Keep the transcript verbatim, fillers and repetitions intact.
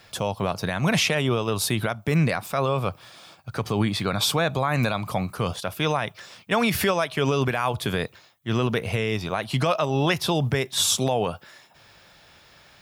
talk about today. I'm going to share you a little secret. I've been there. I fell over a couple of weeks ago, and I swear blind that I'm concussed. I feel like, you know, when you feel like you're a little bit out of it, you're a little bit hazy, like you got a little bit slower.